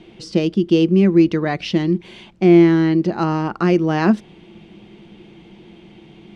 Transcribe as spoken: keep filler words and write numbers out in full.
mistake. He gave me a redirection, and uh, I left.